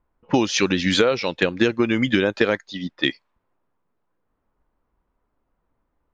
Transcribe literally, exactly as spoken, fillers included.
pose sur les usages en termes d'ergonomie de l'interactivité.